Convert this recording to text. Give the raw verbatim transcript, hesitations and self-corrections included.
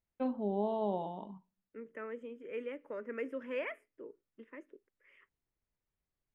Que horror. Então a gente, ele é contra, mas o resto, ele faz tudo.